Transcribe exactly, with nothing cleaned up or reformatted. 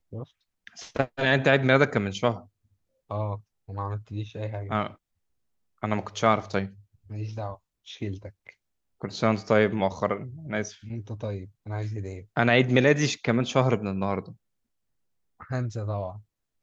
شفت؟ استنى، يعني انت عيد ميلادك كان من شهر؟ اه، وما عملتليش اي حاجه. آه. انا ما كنتش اعرف. طيب. ماليش دعوه، شيلتك. كل سنه وانت طيب مؤخرا، انا اسف. انت طيب، انا عايز هديه. انا عيد ميلادي ش- كمان شهر من النهارده. هنسى طبعا.